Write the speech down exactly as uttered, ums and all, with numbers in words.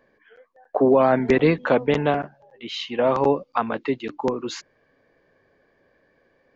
ku wa mbere kamena rishyiraho amategeko rusange